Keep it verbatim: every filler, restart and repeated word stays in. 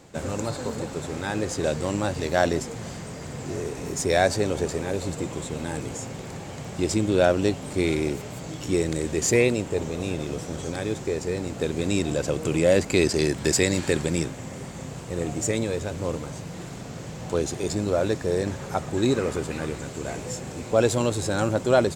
Las normas constitucionales y las normas legales eh, se hacen en los escenarios institucionales y es indudable que quienes deseen intervenir y los funcionarios que deseen intervenir y las autoridades que deseen intervenir en el diseño de esas normas, pues es indudable que deben acudir a los escenarios naturales. ¿Y cuáles son los escenarios naturales?